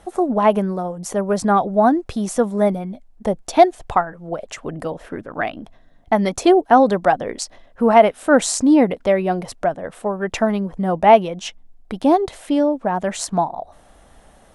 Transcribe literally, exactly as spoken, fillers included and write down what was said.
all the wagon loads there was not one piece of linen, the tenth part of which would go through the ring. And the two elder brothers, who had at first sneered at their youngest brother for returning with no baggage, began to feel rather small.